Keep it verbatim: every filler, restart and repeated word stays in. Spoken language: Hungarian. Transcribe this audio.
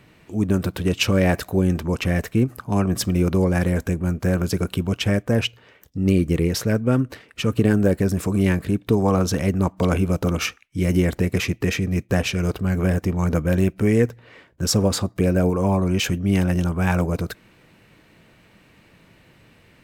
úgy döntött, hogy egy saját coint bocsát ki, harminc millió dollár értékben tervezik a kibocsátást, négy részletben, és aki rendelkezni fog ilyen kriptóval, az egy nappal a hivatalos jegyértékesítés indítás előtt megveheti majd a belépőjét, de szavazhat például arról is, hogy milyen legyen a válogatott